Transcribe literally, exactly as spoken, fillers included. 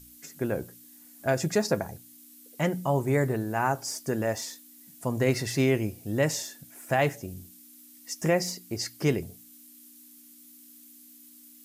Hartstikke leuk. Uh, succes daarbij. En alweer de laatste les van deze serie, les vijftien. Stress is killing.